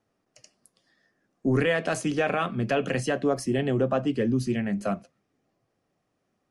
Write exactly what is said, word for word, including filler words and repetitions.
Urrea eta zilarra metal preziatuak ziren Europatik heldu zirenentzat.